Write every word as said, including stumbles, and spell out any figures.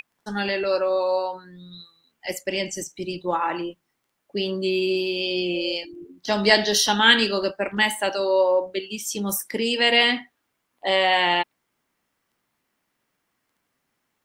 sono le loro mh, esperienze spirituali. Quindi c'è un viaggio sciamanico che per me è stato bellissimo scrivere. eh,